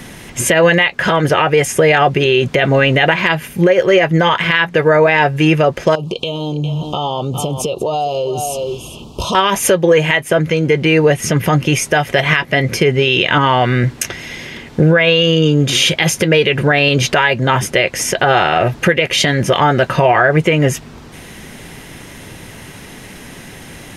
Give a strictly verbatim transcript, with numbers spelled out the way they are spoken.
So when that comes, obviously I'll be demoing that. I have lately, I've not had the Roav Viva plugged in um, since it was possibly had something to do with some funky stuff that happened to the um, range, estimated range diagnostics uh, predictions on the car. Everything is